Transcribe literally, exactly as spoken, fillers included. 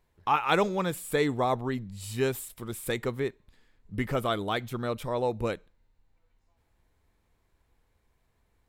I, I don't want to say robbery just for the sake of it because I like Jermell Charlo, but